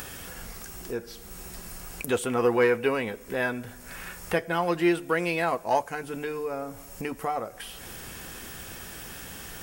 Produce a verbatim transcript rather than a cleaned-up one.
It's just another way of doing it. And technology is bringing out all kinds of new, uh, new products.